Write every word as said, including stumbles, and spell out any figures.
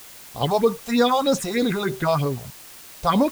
அவபக்தியான செயல்களுக்காகவும் தமக்கு